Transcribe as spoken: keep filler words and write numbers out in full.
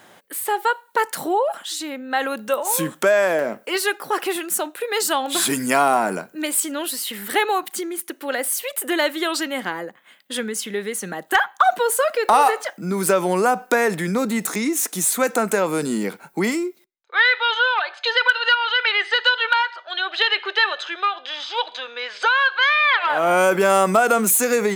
Ça va pas trop, j'ai mal aux dents. Super! Et je crois que je ne sens plus mes jambes. Génial! Mais sinon, je suis vraiment optimiste pour la suite de la vie en général. Je me suis levée ce matin en pensant que nous ah, étions... nous avons l'appel d'une auditrice qui souhaite intervenir. Oui? Oui, bonjour, excusez-moi de vous déranger, mais il est sept heures du mat. On est obligé d'écouter votre humeur du jour de mes ovaires. Eh bien, madame s'est réveillée.